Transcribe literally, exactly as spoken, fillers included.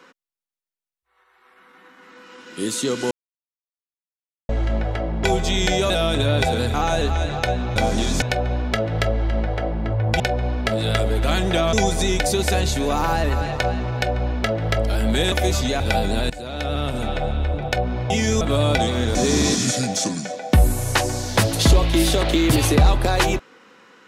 It's your boy. Music so sensual I'm official. You body shocky, shocky, me say how can you